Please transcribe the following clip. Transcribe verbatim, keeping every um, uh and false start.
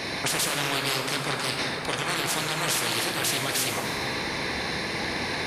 No se sabe muy bien qué, porque, porque no, en el fondo no es feliz, es así máximo.